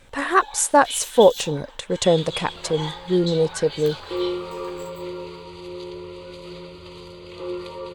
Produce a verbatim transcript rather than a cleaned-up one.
"Perhaps that's fortunate," returned the captain ruminatively.